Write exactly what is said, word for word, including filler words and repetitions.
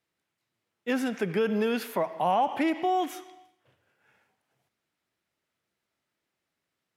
Isn't the good news for all peoples?